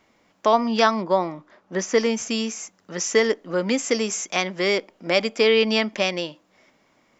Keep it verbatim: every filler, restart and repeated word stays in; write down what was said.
Tom Yam Goong Vermicelli and Mediterranean Penne